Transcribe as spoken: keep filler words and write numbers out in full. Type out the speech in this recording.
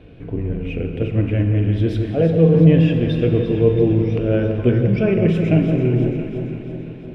Że też będziemy mieli zysk, ale to również z tego powodu, że dość duża ilość sprzętu